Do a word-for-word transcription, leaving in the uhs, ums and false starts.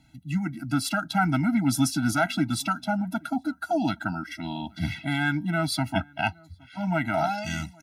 you would the start time the movie was listed as actually the start time of the Coca-Cola commercial, and you know so forth. Oh my God! I,